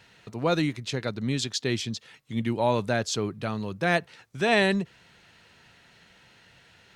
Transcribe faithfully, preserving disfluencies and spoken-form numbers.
the weather. You can check out the music stations. You can do all of that, so download that. Then